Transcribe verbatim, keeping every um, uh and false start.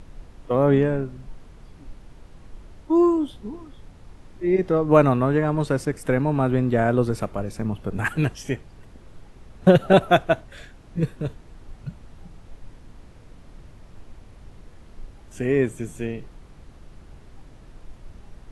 Todavía. Uh, uh, sí, to- bueno, no llegamos a ese extremo, más bien ya los desaparecemos, pues nada, no es cierto. Sí, sí, sí.